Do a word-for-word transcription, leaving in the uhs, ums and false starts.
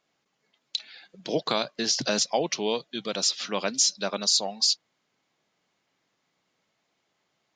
Brucker ist als Autor über das Florenz der Renaissance